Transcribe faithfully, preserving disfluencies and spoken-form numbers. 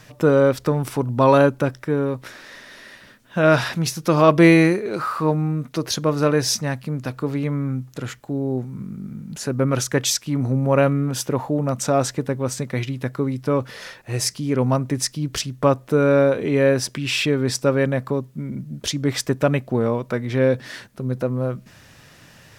v tom fotbale, tak místo toho, abychom to třeba vzali s nějakým takovým trošku sebemrskačským humorem s trochou nadsázky, tak vlastně každý takovýto hezký romantický případ je spíš vystavěn jako příběh z Titaniku, jo? Takže to mi tam